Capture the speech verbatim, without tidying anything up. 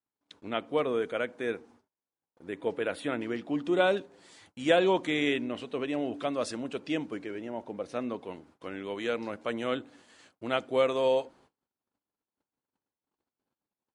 un acuerdo de carácter de cooperación a nivel cultural y algo que nosotros veníamos buscando hace mucho tiempo y que veníamos conversando con, con el gobierno español, un acuerdo